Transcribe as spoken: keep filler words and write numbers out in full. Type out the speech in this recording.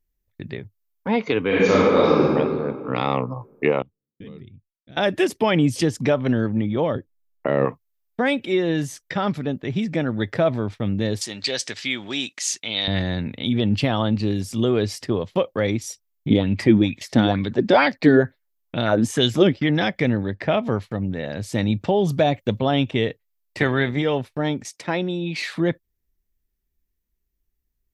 to do. It could have been some other president. I don't know. Yeah. Could be. At this point, he's just governor of New York. Oh. Frank is confident that he's going to recover from this in just a few weeks and even challenges Lewis to a foot race in two weeks' time. But the doctor uh, says, look, you're not going to recover from this. And he pulls back the blanket to reveal Frank's tiny, shriveled